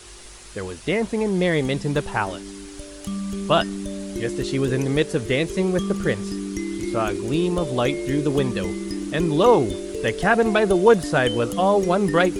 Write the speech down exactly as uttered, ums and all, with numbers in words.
There was dancing and merriment in the palace. But, just as she was in the midst of dancing with the prince, she saw a gleam of light through the window, and lo! The cabin by the woodside was all one bright